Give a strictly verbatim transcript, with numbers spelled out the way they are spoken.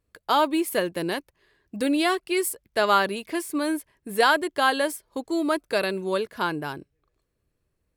آبی سلطنت، دُنیا کِس تواریخس منٛز زیادٕ کالَس حکوٗمت کرن وول خاندان۔